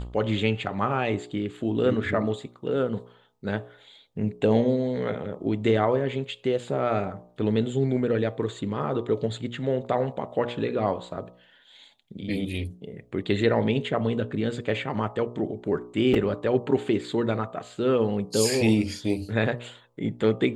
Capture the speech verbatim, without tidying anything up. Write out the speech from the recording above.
pode gente a mais, que fulano chamou Uhum. ciclano, né? Então, eh, o ideal é a gente ter essa, pelo menos um número ali aproximado para eu conseguir te montar um pacote legal, sabe? E Entendi. eh, porque geralmente a mãe da criança quer chamar até o, pro- o porteiro, até o professor da natação, então, Sim, sim. né? Então tem